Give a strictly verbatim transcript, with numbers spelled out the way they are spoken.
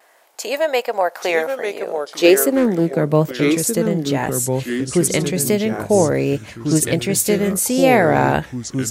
To even make it more clear for you, Jason and Luke are both interested in Jess, who's interested in Corey, who's interested in Sierra,